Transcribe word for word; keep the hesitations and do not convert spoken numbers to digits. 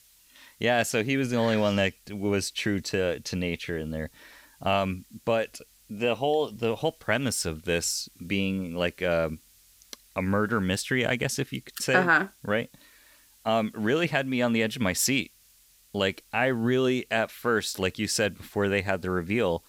Yeah, so he was the only one that was true to, to nature in there. Um, but the whole the whole premise of this being like a, a murder mystery, I guess if you could say, uh-huh. right? Um, really had me on the edge of my seat. Like, I really, at first, like you said, before they had the reveal,